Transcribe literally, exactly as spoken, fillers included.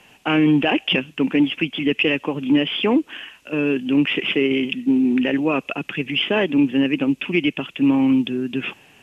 un D A C, donc un dispositif d'appui à la coordination. Euh, donc c'est, c'est, la loi a, a prévu ça, et donc vous en avez dans tous les départements de, de France.